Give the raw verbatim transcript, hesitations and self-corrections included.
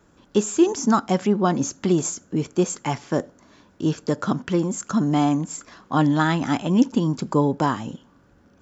It seems not everyone is pleased with this effort if the complaints comments online are anything to go by.